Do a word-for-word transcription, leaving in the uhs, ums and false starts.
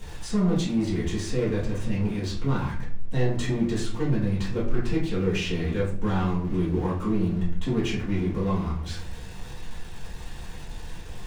It's so much easier to say that a thing is black than to discriminate the particular shade of brown, blue, or green to which it really belongs.